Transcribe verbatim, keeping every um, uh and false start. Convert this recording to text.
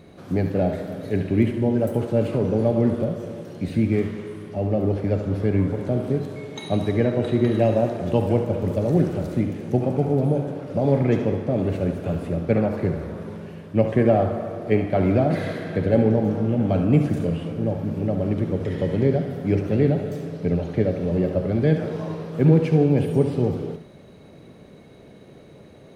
Mientras el turismo de la Costa del Sol da una vuelta y sigue a una velocidad crucero importante, Antequera consigue ya dar dos vueltas por cada vuelta. Sí, poco a poco vamos, vamos recortando esa distancia, pero nos queda. Nos queda en calidad, que tenemos unos, unos magníficos, unos, una magnífica oferta hotelera y hostelera, pero nos queda todavía que aprender. Hemos hecho un esfuerzo